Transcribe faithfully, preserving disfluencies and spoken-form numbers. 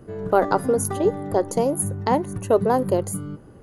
for upholstery, curtains and throw blankets.